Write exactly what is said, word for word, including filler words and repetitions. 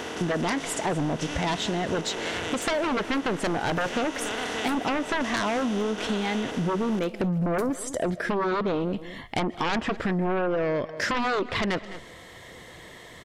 the next as a multi-passionate, which is slightly different than some other folks, and also how you can really make the most of creating an entrepreneurial, create kind of